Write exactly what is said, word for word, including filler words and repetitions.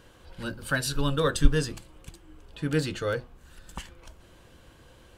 Francisco Lindor, too busy. Too busy, Troy.